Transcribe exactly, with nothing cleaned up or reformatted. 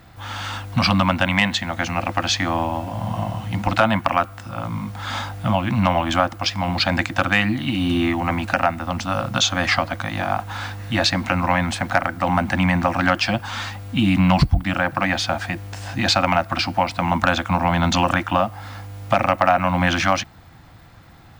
no són de manteniment, sinó que és una reparació important. Hem parlat amb, amb el, no amb el bisbat, però sí amb el mossèn d'aquí Tardell, i una mica arran de, doncs, de, de saber això, de que ja, ja sempre normalment ens fem càrrec del manteniment del rellotge, i no us puc dir res, però ja s'ha fet, ja s'ha demanat pressupost amb l'empresa que normalment ens l'arregla per reparar no només això,